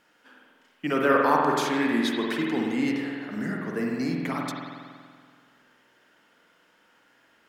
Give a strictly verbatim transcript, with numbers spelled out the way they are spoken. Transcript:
You know, there are opportunities where people need a miracle. They need God to.